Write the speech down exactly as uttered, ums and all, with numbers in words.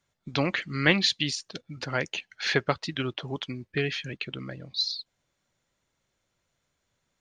Donc Main-Spits-Drake fait partie de l'autoroute périphérique de Mayence.